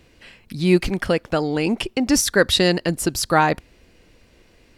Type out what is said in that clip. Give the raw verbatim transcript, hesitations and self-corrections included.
You can click the link in description and subscribe.